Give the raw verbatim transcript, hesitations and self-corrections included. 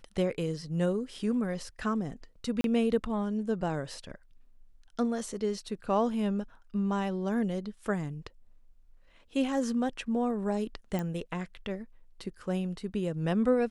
There is no humorous comment to be made upon the barrister, unless it is to call him my learned friend. He has much more right than the actor to claim to be a member of